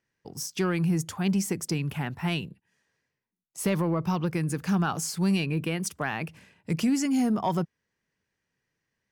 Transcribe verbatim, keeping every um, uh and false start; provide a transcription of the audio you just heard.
during his twenty sixteen campaign. Several Republicans have come out swinging against Bragg, accusing him of a